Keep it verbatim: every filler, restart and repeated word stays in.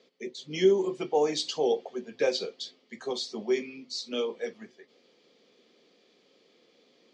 It knew of the boy's talk with the desert because the winds know everything.